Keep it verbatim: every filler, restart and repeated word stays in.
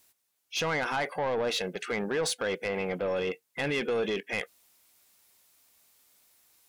showing a high correlation between real spray painting ability and the ability to paint.